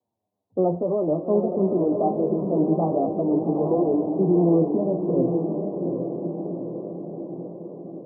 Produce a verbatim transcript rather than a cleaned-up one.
La segona fou de continuïtat desincentivada per l'ensenyament i d'innovació després.